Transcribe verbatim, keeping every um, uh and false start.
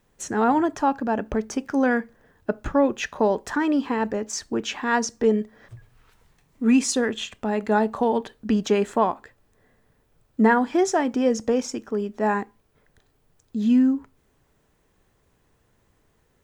Now I want to talk about a particular approach called Tiny Habits, which has been researched by a guy called B J Fogg. Now his idea is basically that you